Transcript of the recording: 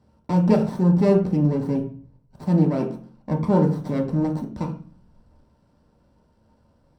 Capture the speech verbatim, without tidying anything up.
I guess you're joking, Lizzie. At any rate, I'll call it a joke and let it pass.